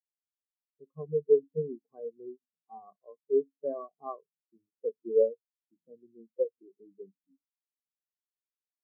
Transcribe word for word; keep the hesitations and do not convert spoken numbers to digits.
Recommendation requirements are also spelled out in circulars disseminated to agencies.